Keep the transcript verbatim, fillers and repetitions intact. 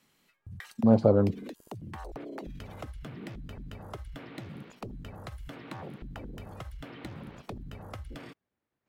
مثلا.